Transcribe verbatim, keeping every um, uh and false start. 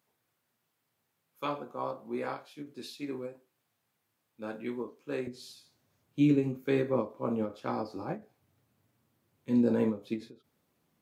Father God, we ask you to see to it that you will place healing favor upon your child's life in the name of Jesus.